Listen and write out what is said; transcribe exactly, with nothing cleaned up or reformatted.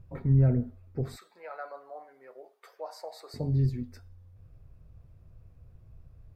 Nous y allons pour soutenir l'amendement numéro trois cent soixante-dix-huit.